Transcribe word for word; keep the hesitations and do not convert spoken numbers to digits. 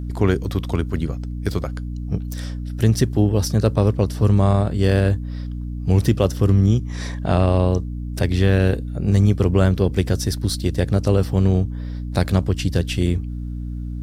odkudkoliv podívat. Je to tak? V principu vlastně ta Power Platforma je multiplatformní, a, takže není problém tu aplikaci spustit jak na telefonu, tak na počítači.